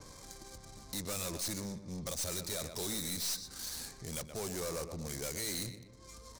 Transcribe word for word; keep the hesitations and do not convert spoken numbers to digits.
iban a lucir un brazalete arcoíris en apoyo a la comunidad gay,